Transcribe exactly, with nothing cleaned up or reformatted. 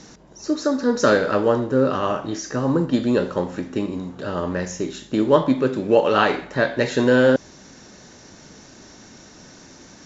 So sometimes I I wonder uh is government giving a conflicting in uh message they want people to walk like ta~ national